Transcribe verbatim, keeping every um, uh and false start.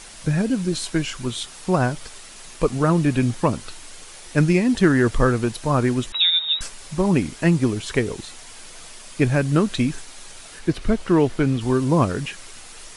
The head of this fish was flat, but rounded in front, and the anterior part of its body was bony, angular scales. It had no teeth, its pectoral fins were large,